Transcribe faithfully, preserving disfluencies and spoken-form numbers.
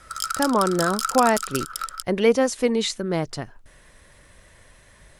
Come on now, quietly, and let us finish the matter.